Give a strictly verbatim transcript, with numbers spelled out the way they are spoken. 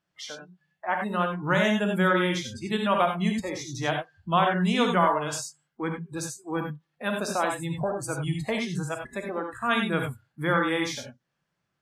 acting on random variations. He didn't know about mutations yet. Modern neo-Darwinists would, this, would emphasize the importance of mutations as a particular kind of variation.